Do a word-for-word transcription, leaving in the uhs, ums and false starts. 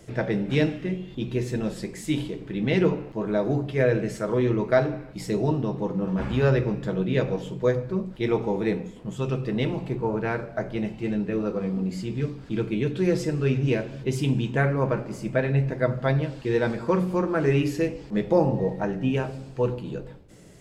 Está pendiente y que se nos exige, primero, por la búsqueda del desarrollo local y segundo, por normativa de Contraloría, por supuesto, que lo cobremos. Nosotros tenemos que cobrar a quienes tienen deuda con el municipio y lo que yo estoy haciendo hoy día es invitarlos a participar en esta campaña que de la mejor forma le dice: me pongo al día por Quillota.